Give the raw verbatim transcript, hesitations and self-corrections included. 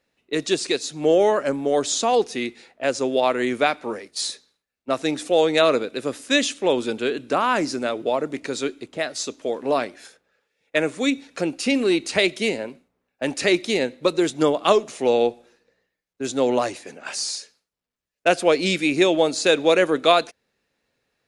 It just gets more and more salty as the water evaporates. Nothing's flowing out of it. If a fish flows into it, it dies in that water because it can't support life. And if we continually take in and take in, but there's no outflow, there's no life in us. That's why Evie Hill once said, whatever God